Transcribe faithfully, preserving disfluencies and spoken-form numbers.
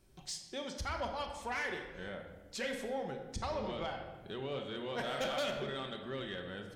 It was Tomahawk Friday. Yeah. Jay Foreman, tell him about it. It was. It was. I, I haven't put it on the grill yet, man.